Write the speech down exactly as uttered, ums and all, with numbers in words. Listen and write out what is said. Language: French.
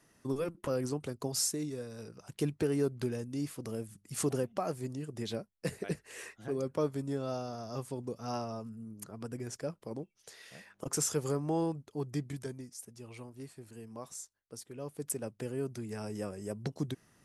faudrait, par exemple, un conseil euh, à quelle période de l'année il faudrait, il faudrait Ouais, pas venir déjà. ouais, Il ouais, faudrait pas venir à, à, Fort- à, à Madagascar, pardon. ouais. Donc, ça serait vraiment au début d'année, c'est-à-dire janvier, février, mars. Parce que là, en fait, c'est la période où il y a, il y a, il y a beaucoup de